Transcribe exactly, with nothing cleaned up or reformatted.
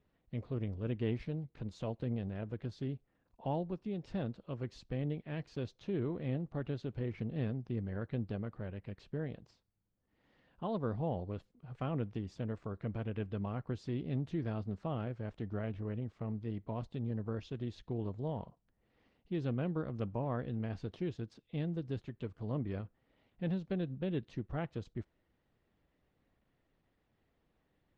including litigation, consulting, and advocacy, all with the intent of expanding access to and participation in the American democratic experience. Oliver Hall was, founded the Center for Competitive Democracy in two thousand five after graduating from the Boston University School of Law. He is a member of the bar in Massachusetts and the District of Columbia, and has been admitted to practice before